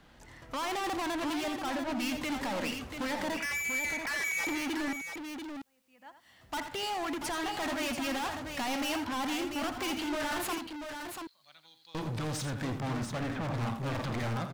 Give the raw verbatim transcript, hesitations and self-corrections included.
വയനാട് വനവലിയിൽ കടുവ വീട്ടിൽ കയറി പുഴക്കര വീടിനുള്ളിലെത്തിയത് പട്ടിയെ ഓടിച്ചാണ് കടുവ എത്തിയത്. കയമയും ഭാര്യയും പുറത്തിരിക്കുമ്പോഴാണ് ഉദ്യോഗസ്ഥരെത്തി പോലീസ് പരിശോധന നടത്തുകയാണ്.